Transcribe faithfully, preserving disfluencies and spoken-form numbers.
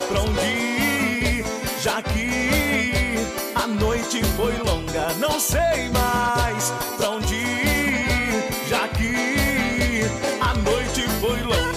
pra onde ir, já que a noite foi longa. Não sei mais pra onde ir, já que a noite foi longa.